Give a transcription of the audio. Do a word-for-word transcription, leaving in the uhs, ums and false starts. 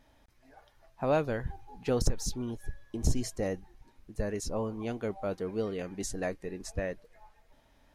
However, Joseph Smith insisted that his own younger brother William be selected instead.